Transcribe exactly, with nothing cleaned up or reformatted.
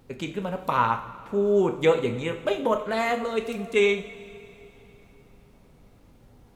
กินขึ้นมาทั้งปากพูดเยอะอย่างนี้ไม่หมดแรงเลยจริงๆ